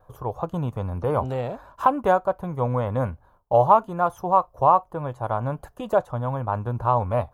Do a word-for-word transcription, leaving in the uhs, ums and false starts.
것으로 확인이 됐는데요. 네. 한 대학 같은 경우에는 어학이나 수학, 과학 등을 잘하는 특기자 전형을 만든 다음에